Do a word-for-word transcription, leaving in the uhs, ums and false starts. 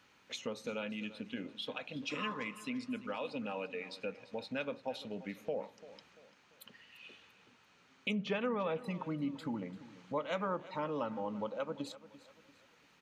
extras that I needed to do. So I can generate things in the browser nowadays that was never possible before. In general, I think we need tooling. Whatever panel I'm on, whatever